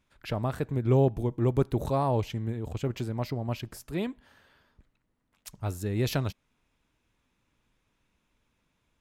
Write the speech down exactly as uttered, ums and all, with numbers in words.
כשהמערכת לא, לא בטוחה, או שהיא חושבת שזה משהו ממש אקסטרים, אז יש אנשים